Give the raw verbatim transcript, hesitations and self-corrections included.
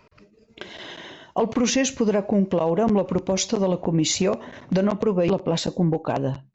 El procés podrà concloure amb la proposta de la Comissió de no proveir la plaça convocada.